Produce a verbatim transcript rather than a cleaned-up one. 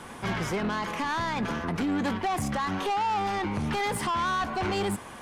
Cause they're my kind, I do the best I can, and it's hard for me to